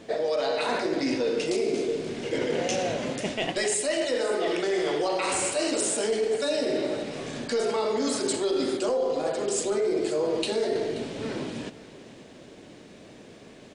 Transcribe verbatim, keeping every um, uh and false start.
Lord, I can be her king. They say that I'm the man. Well, I say the same thing. Because my music's really dope, like I'm slinging cocaine.